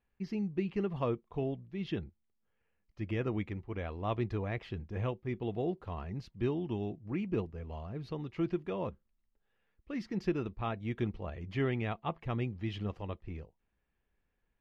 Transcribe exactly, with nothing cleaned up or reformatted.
amazing beacon of hope called Vision. Together we can put our love into action to help people of all kinds build or rebuild their lives on the truth of God. Please consider the part you can play during our upcoming Vision-a-thon appeal.